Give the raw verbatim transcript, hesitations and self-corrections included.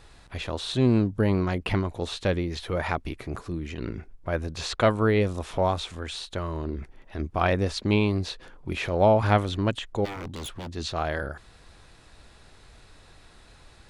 I shall soon bring my chemical studies to a happy conclusion by the discovery of the philosopher's stone, and by this means we shall all have as much gold as we desire.